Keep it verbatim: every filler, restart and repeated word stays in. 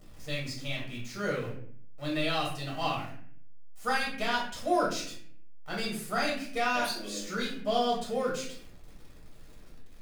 things can't be true when they often are. Frank got torched. I mean, Frank got Absolutely. street ball torched.